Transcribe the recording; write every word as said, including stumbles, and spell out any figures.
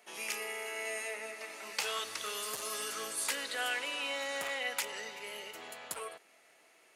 जो तू रुस जानी है